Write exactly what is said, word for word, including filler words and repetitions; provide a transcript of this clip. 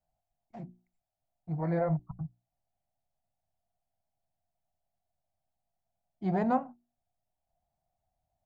Igual era. ¿Y Venom?